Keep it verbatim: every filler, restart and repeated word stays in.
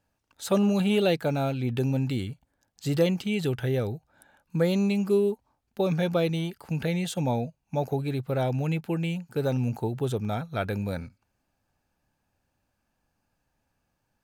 सनमही लाइकानआ लिरदोंमोन दि जिदाइनथि जौथाइयाव मेइडिंगु पम्हेइबानि खुंथायनि समाव मावख'गिरिफोरा मणिपुरनि गोदान मुंखौ बोजबना लादोंमोन।